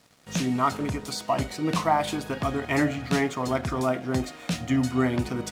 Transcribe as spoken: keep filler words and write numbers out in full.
So you're not going to get the spikes and the crashes that other energy drinks or electrolyte drinks do bring to the